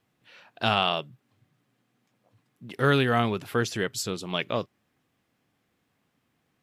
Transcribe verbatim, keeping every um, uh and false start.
Uh, earlier on with the first three episodes, I'm like, oh,